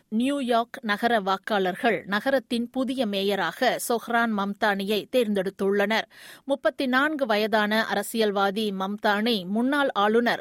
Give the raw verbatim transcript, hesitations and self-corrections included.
New York நகர வாக்காளர்கள் நகரத்தின் புதிய மேயராக சொஹ்ரான் மம்தானியை தேர்ந்தெடுத்துள்ளனர். முப்பத்தி நான்கு வயதான அரசியல்வாதி மம்தானி முன்னாள் ஆளுநர்